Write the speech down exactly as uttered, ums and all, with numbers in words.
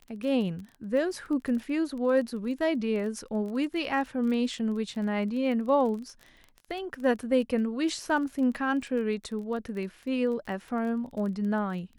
Again, those who confuse words with ideas or with the affirmation which an idea involves think that they can wish something contrary to what they feel, affirm, or deny.